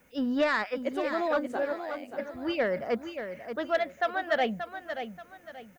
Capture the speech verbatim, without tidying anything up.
Yeah, it's it's a little unsettling. It's weird. It's weird. Like when it's someone that I someone that I someone that I